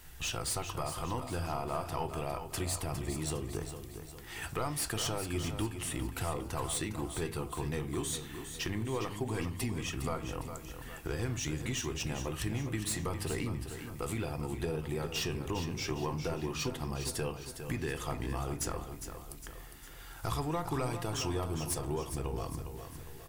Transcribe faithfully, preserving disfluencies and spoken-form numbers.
שעסק בהכנות להעלאת האופרה טריסטן ואיזולדה. ברמס קשר ידידות עם קרל טאוסיג ופטר קורנליוס שנמנו על החוג האינטימי של וגנר, והם שהפגישו את שני המלחינים במסיבת רעים בווילה המהודרת ליד שרנברון שהועמדה לרשות המייסטר בידי אחד ממעריציו. החבורה כולה הייתה שרויה במצב רוח מרומם.